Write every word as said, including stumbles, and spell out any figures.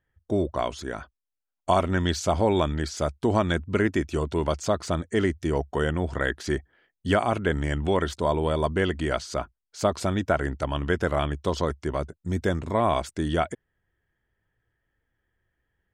Kuukausia. Arnhemissa Hollannissa tuhannet britit joutuivat Saksan eliittijoukkojen uhreiksi ja Ardennien vuoristoalueella Belgiassa Saksan itärintaman veteraanit osoittivat, miten raasti ja